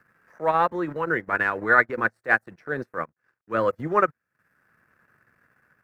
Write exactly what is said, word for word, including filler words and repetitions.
probably wondering by now where I get my stats and trends from. Well, if you want to